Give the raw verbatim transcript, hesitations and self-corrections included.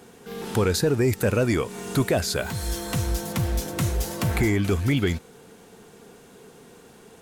Por hacer de esta radio tu casa. Que el dos mil veinte